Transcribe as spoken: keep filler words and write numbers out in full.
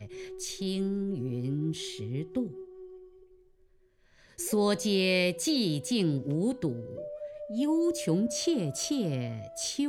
青云十度。梭街寂静无睹，幽穷切切秋